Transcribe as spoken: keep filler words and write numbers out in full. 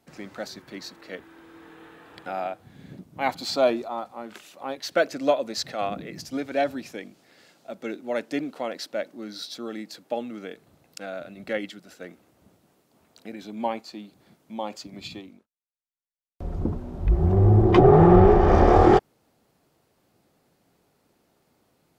The impressive piece of kit. Uh, I have to say, I, I've, I expected a lot of this car. It's delivered everything, uh, but what I didn't quite expect was to really to bond with it uh, and engage with the thing. It is a mighty, mighty machine.